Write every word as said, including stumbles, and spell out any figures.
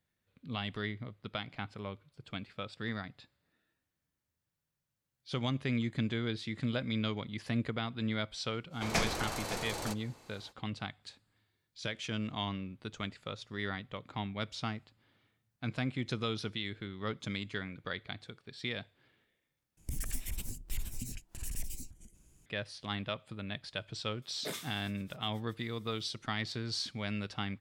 library of the back catalogue of the twenty-first Rewrite. So one thing you can do is you can let me know what you think about the new episode. I'm always happy to hear from you. There's a contact section on the twenty-first rewrite dot com website. And thank you to those of you who wrote to me during the break I took this year. Guests lined up for the next episodes, and I'll reveal those surprises when the time